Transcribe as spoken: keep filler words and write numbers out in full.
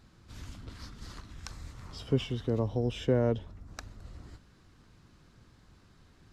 This fisher's got a whole shad.